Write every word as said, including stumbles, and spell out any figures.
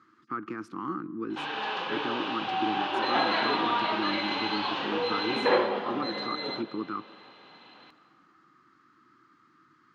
podcast on was, I don't want to be an expert. I don't want to be on and giving people advice. I want to talk to people about